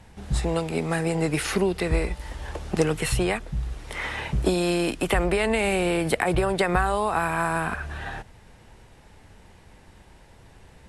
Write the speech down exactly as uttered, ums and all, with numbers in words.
sino que más bien de disfrute de, de lo que hacía. Y, y también eh, haría un llamado a